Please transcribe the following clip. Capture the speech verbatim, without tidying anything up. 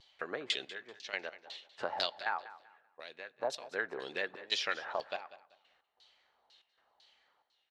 information. They're just trying to, to help out, right? That, that's all they're doing. They're, they're just trying to help out.